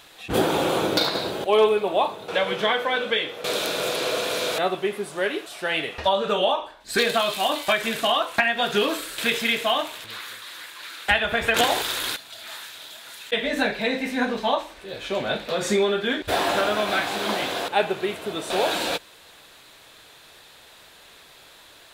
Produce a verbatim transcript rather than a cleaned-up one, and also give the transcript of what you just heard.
Oil in the wok. Now we dry fry the beef. Now the beef is ready, strain it. Onto the wok, sweet and sour sauce, hoisin sauce, pineapple juice, sweet chili sauce. Add the vegetable. Hey Vincent, can you teach me how to sauce? Yeah, sure man. First thing you want to do, turn it on maximum heat. Add the beef to the sauce.